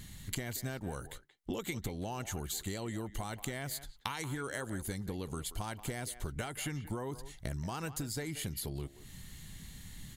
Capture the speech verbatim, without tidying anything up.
Podcast Network. Looking to launch or scale your podcast? I Hear Everything delivers podcast production, growth, and monetization solutions.